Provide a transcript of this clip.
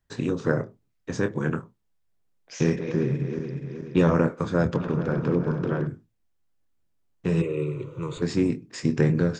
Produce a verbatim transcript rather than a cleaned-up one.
Sí, o sea, esa es buena. Este, y ahora, o sea, por preguntarte lo contrario, eh, no sé si, si tengas